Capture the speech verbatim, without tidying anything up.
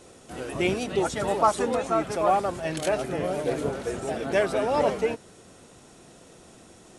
They need those opportunities. It's a lot of investment. There's a lot of things.